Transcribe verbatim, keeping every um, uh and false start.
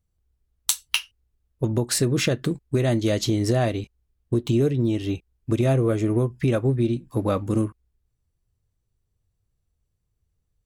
Obubokisi bushatu bw'erangi ya kinzaari butiire orunyiriri buri aha rubaju rw'obupiira bubiri obwa bururu.